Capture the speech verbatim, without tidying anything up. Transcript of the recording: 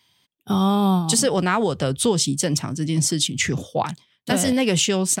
哦，就是我拿我的作息正常这件事情去换，但是那个修缮